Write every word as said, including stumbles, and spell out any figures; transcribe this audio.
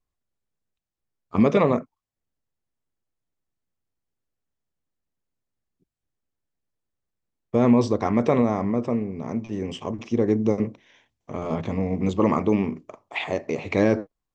عامة انا فاهم قصدك. عامة انا عامة عندي صحاب كتيرة جدا، آه، كانوا بالنسبة لهم عندهم ح- حكايات